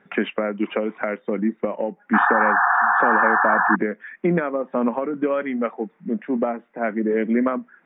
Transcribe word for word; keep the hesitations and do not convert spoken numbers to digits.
کشور دچار ترسالیف و آب بیشتر از سالهای قبل بوده. این نوسان‌ها رو داریم و خب تو بحث تغییر اقلیم هم